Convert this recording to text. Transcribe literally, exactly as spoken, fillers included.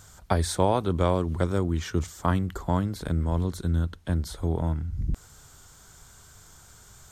I thought about whether we should find coins and models in it and so on.